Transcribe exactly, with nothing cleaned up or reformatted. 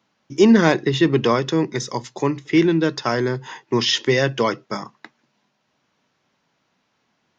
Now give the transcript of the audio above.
Die inhaltliche Bedeutung ist aufgrund fehlender Teile nur schwer deutbar.